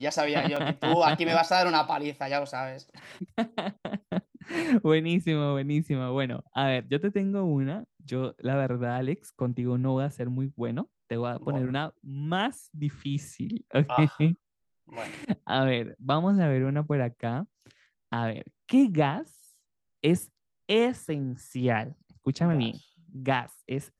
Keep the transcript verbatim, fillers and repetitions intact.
Ya sabía yo que tú aquí me vas a dar una paliza, ya lo sabes. Buenísimo, buenísimo. Bueno, a ver, yo te tengo una. Yo, la verdad, Alex, contigo no voy a ser muy bueno. Te voy a poner bueno. una más difícil. ¿Okay? Ah, bueno. A ver, vamos a ver una por acá. A ver, ¿qué gas es esencial? Escúchame gas. bien. Gas es